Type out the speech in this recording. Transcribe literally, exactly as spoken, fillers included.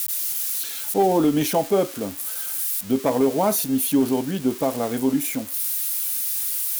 Oh, le méchant peuple! De par le roi signifie aujourd'hui de par la révolution.